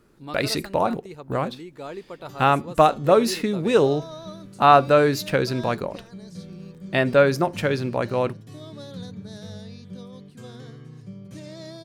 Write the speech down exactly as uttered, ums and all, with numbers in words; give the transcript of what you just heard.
basic Bible, right? Um, but those who will are those chosen by God. And those not chosen by God